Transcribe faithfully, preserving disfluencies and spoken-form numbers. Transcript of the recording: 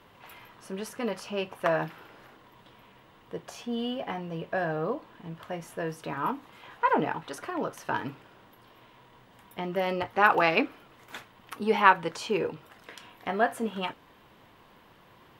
So I'm just going to take the, the T and the O and place those down. I don't know, just kind of looks fun. And then that way you have the two. And let's enhance.